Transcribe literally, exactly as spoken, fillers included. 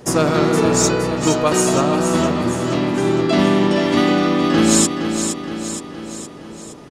do passado.